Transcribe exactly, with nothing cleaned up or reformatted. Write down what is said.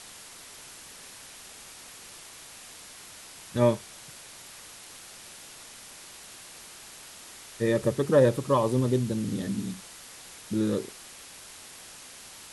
اه، هي كفكرة، هي فكرة عظيمة جدا يعني. ب-